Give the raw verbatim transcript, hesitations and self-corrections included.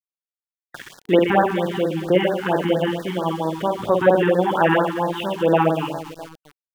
Les gardiens solitaires avaient resté dans mon temps, probablement à l'invention de la rue.